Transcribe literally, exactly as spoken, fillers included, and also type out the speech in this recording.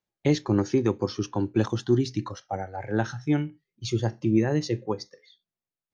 Es conocido por sus complejos turísticos para la relajación y sus actividades ecuestres.